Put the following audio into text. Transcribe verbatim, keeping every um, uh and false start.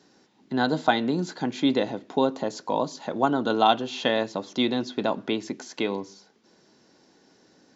In other findings, countries that have poor test scores had one of the largest shares of students without basic skills.